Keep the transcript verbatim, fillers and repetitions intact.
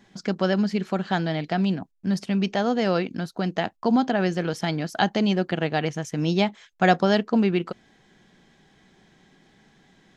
que podemos ir forjando en el camino. Nuestro invitado de hoy nos cuenta cómo a través de los años ha tenido que regar esa semilla para poder convivir con